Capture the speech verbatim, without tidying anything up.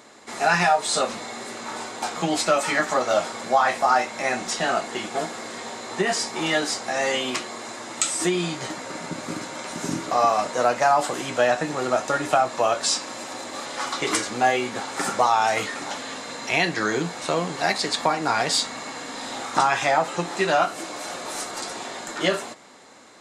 And I have some cool stuff here for the Wi-Fi antenna people. This is a feed uh, that I got off of eBay. I think it was about thirty-five bucks. It is made by Andrew, so actually it's quite nice. I have hooked it up. If